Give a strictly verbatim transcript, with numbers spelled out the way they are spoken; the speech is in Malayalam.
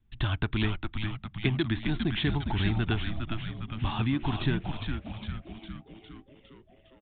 സ്റ്റാർട്ടപ്പിലെ എന്റെ ബിസിനസ് നിക്ഷേപം കുറയുന്നത് ഭാവിയെക്കുറിച്ച്